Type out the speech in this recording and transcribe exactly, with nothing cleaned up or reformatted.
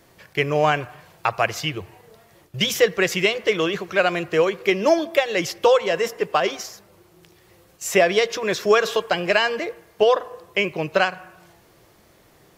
que no han aparecido. Dice el presidente, y lo dijo claramente hoy, que nunca en la historia de este país se había hecho un esfuerzo tan grande por encontrar